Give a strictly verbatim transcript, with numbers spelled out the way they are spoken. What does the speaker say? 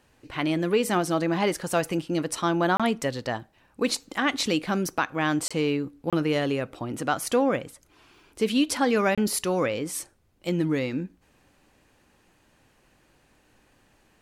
Penny, and the reason I was nodding my head is because I was thinking of a time when I da-da-da, which actually comes back round to one of the earlier points about stories. So if you tell your own stories in the room,